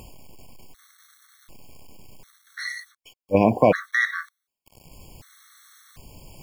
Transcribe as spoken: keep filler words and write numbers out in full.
Dejan cuál.